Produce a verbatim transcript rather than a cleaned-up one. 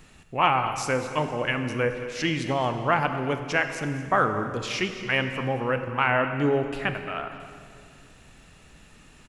Why, says Uncle Emsley, she's gone riding with Jackson Bird, the sheep man from over at Mired Mule, Canada.